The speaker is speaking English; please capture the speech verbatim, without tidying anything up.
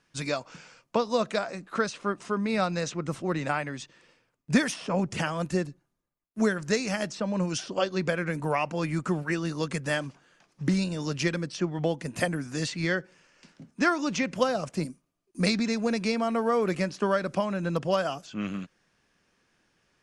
ago. But look, uh, Chris, for, for me on this with the 49ers, they're so talented where if they had someone who was slightly better than Garoppolo, you could really look at them being a legitimate Super Bowl contender this year. They're a legit playoff team. Maybe they win a game on the road against the right opponent in the playoffs. Mm-hmm.